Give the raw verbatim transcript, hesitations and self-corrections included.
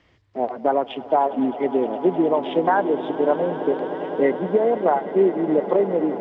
eh, dalla città di Hedera. Quindi uno scenario sicuramente eh, di guerra, e il premier